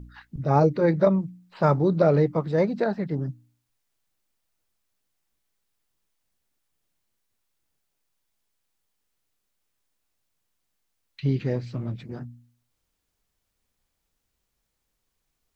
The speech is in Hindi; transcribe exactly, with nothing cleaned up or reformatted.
दाल तो एकदम साबुत दाल है, पक जाएगी चार सीटी में? ठीक है, समझ गया।